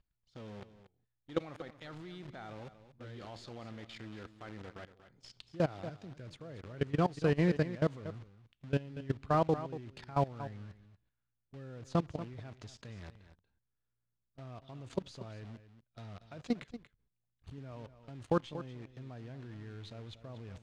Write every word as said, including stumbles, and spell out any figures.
So you don't want to fight every battle, but you also want to make sure you're fighting the right ones. Yeah, I think that's right, right? If you don't say anything ever, then you're probably cowering, where at some point you have to stand. Uh, on the flip side, uh, I think, you know, unfortunately, in my younger years, I was probably a